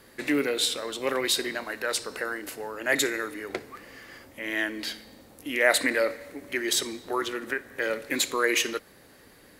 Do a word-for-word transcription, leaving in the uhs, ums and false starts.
To do this, I was literally sitting at my desk preparing for an exit interview, and he asked me to give you some words of uh, inspiration.